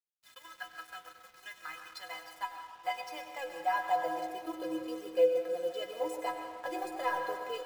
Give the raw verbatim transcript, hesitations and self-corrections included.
La ricerca guidata dall'Istituto di Fisica e Tecnologia di Mosca ha dimostrato che